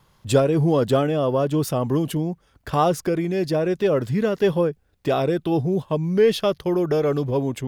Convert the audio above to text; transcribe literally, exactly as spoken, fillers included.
જ્યારે હું અજાણ્યા અવાજો સાંભળું છું, ખાસ કરીને જ્યારે તે અડધી રાતે હોય, ત્યારે તો હું હંમેશાં થોડો ડર અનુભવું છું.